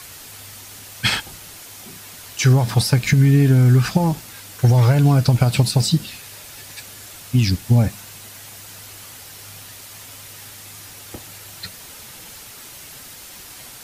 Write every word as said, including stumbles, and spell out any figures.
Tu veux voir pour s'accumuler le, le froid, pour voir réellement la température de sortie. Oui, je pourrais.